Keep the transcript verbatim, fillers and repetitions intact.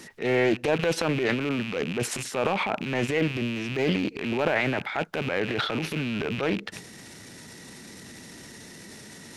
آه، ده مثلا بيعملوا للدايت. بس الصراحة مازال بالنسبة لي الورق عنب حتى بقى خلوف الدايت